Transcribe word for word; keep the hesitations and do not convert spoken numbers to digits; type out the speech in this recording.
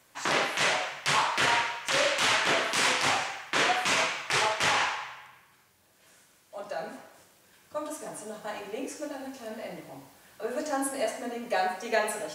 Und dann kommt das Ganze nochmal in links mit einer kleinen Änderung. Aber wir tanzen erstmal den, die ganze Richtung.